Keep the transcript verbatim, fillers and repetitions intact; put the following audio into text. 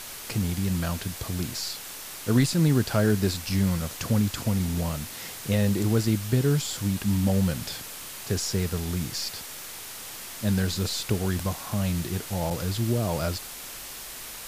Canadian Mounted Police. I recently retired this June of twenty twenty-one, and it was a bittersweet moment, to say the least. And there's a story behind it all as well, as